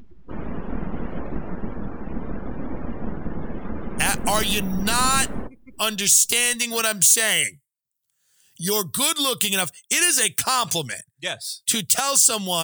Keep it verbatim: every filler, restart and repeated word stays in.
Are you not understanding what I'm saying? You're good looking enough. It is a compliment. Yes. To tell someone